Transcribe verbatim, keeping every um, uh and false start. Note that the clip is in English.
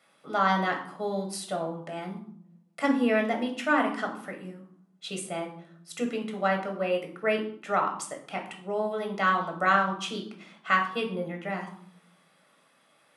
"Lie on that cold stone, Ben. Come here and let me try to comfort you," she said, stooping to wipe away the great drops that kept rolling down the brown cheek half hidden in her dress.